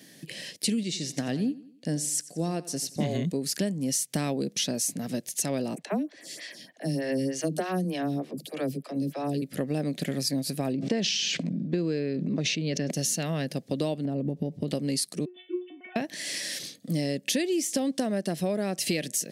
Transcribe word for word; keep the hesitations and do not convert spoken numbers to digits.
Ci ludzie się znali, ten skład zespołu mhm. był względnie stały przez nawet całe lata. Zadania, które wykonywali, problemy, które rozwiązywali, też były właściwie te, te same, to podobne albo po podobnej skrócie. Czyli stąd ta metafora twierdzy.